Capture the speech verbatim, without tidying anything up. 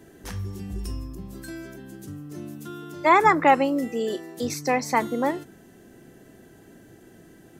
Then I'm grabbing the Easter sentiment.